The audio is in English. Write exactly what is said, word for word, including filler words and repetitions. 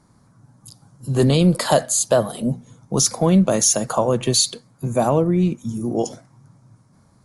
The name "cut spelling" was coined by psychologist Valerie Yuille.